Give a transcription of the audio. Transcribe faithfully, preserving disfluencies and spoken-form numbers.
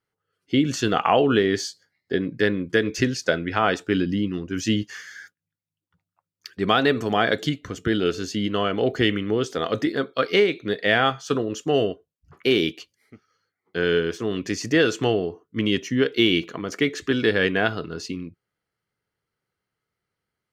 hele tiden at aflæse den, den, den tilstand, vi har i spillet lige nu. Det vil sige, det er meget nemt for mig at kigge på spillet og så sige, nå, jamen, okay, min modstander. Og, det, og æggene er sådan nogle små æg. Øh, sådan nogle deciderede små miniatyre æg. Og man skal ikke spille det her i nærheden af sine